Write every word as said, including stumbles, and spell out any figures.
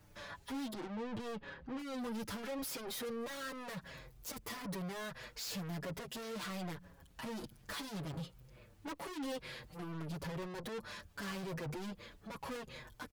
ꯑꯩꯒꯤ ꯏꯃꯨꯡꯒꯤ ꯅꯣꯡꯃꯒꯤ ꯊꯧꯔꯝꯁꯤꯡꯁꯨ ꯅꯥꯟꯅ ꯆꯠꯊꯗꯨꯅ ꯁꯦꯟꯅꯒꯗꯒꯦ ꯍꯥꯏꯅ ꯑꯩ ꯈꯜꯂꯤꯕꯅꯤ꯫ ꯃꯈꯣꯏꯒꯤ ꯅꯣꯡꯃꯒꯤ ꯊꯧꯔꯝ ꯑꯗꯨ ꯀꯥꯏꯔꯒꯗꯤ ꯃꯈꯣꯏ